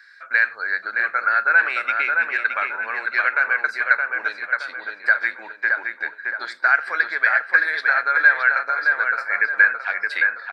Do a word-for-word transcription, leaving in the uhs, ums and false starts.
Plan হয়ে যায়। যদি ওটা না দাঁড়ায় আমি এদিকে এগিয়ে যেতে পারবো, কারণ ওই জায়গাটা আমি একটা সেটআপ করে নিই চাকরি করতে করতে। তো তার ফলে কি হবে, একটা জিনিস না দাঁড়ালে আমার একটা সাইডে প্ল্যান সাইডে প্ল্যান